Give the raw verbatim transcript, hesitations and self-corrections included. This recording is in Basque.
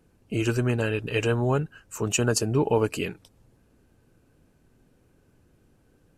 Irudimenaren eremuan funtzionatzen du hobekien.